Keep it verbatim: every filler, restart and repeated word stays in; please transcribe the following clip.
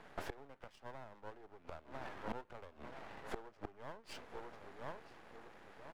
Feu una cassola amb oli abundant, molt calent. Feu uns bunyols, feu uns bunyols, feu uns bunyols.